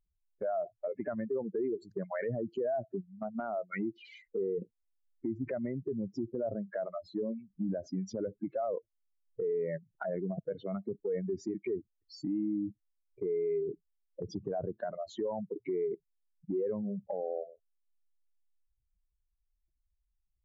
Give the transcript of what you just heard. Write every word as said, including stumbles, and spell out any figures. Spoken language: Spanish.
O sea, prácticamente, como te digo, si te mueres ahí quedaste, no hay más nada, no hay, eh, físicamente no existe la reencarnación y la ciencia lo ha explicado. Eh, hay algunas personas que pueden decir que sí, que existe la reencarnación porque vieron un, o